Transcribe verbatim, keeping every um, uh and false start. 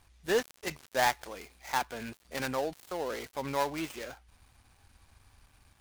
This exactly happens in an old story from Norwegia.